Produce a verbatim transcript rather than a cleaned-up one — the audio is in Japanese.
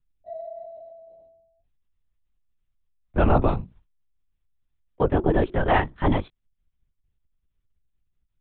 ななばん男の人が話し